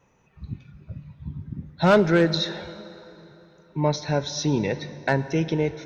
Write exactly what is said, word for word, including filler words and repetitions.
Hundreds must have seen it and taken it